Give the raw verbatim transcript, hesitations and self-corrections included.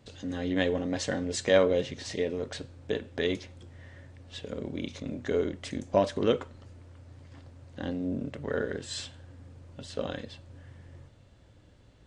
And now you may want to mess around with the scale. As you can see, it looks a bit big. So we can go to particle look, and where's the size?